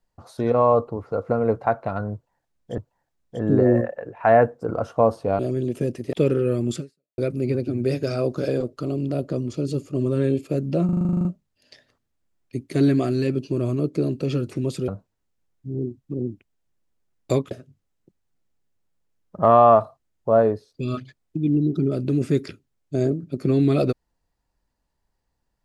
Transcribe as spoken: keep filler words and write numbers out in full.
الشخصيات وفي الافلام اللي بتحكي عن ال- مم. الحياة الاشخاص يعني. الأيام اللي فاتت يعني أكتر مسلسل عجبني كده كان بيحكي حياة واقعية والكلام ده، كان مسلسل في رمضان اللي فات ده، بيتكلم عن لعبة مراهنات كده انتشرت في مصر. مم. مم. أكتر. اه كويس. فاللي ممكن يقدموا فكرة، فاهم، لكن هم لا، ده